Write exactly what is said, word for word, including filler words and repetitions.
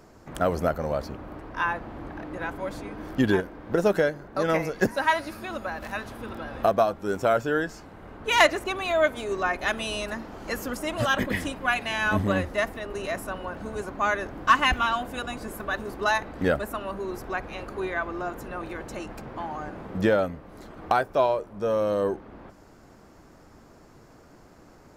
I was not going to watch it. I Did I force you? You did, I, but it's okay. You okay. know what I'm saying? So how did you feel about it? How did you feel about it? About the entire series? Yeah, just give me your review. Like, I mean, it's receiving a lot of critique right now, mm-hmm. but definitely as someone who is a part of, I have my own feelings, just somebody who's black, yeah. but someone who's black and queer, I would love to know your take on. Yeah, I thought the